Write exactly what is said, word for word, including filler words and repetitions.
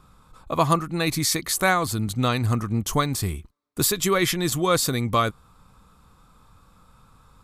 of one hundred eighty-six thousand nine hundred twenty. The situation is worsening by